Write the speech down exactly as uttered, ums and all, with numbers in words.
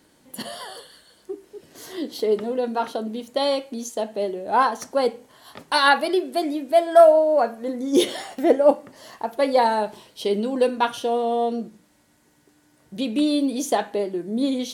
Chez nous, le marchand de beefsteak, il s'appelle ah, Squat. Ah, Véli, Véli, vélo, Véli, vélo. Après, il y a chez nous le marchand Bibine, il s'appelle Mich.